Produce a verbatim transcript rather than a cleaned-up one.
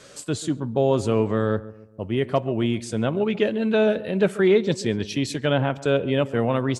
the Super Bowl is over. There'll be a couple weeks, and then we'll be getting into into free agency, and the Chiefs are going to have to, you know, if they want to re